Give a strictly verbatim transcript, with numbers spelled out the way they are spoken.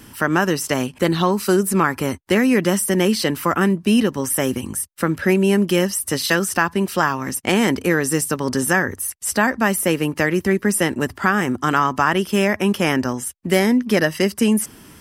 for Mother's Day, then Whole Foods Market. They're your destination for unbeatable savings. From premium gifts to show-stopping flowers and irresistible desserts. Start by saving thirty-three percent with Prime on all body care and candles. Then get a fifteen